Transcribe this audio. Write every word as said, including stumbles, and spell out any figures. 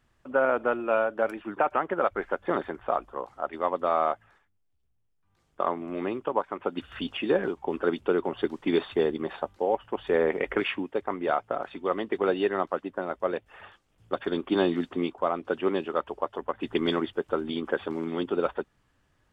Da, dal, dal risultato anche della prestazione, senz'altro. Arrivava da, da un momento abbastanza difficile, con tre vittorie consecutive si è rimessa a posto, si è, è cresciuta, è cambiata. Sicuramente quella di ieri è una partita nella quale la Fiorentina negli ultimi quaranta giorni ha giocato quattro partite in meno rispetto all'Inter, siamo in un momento della stagione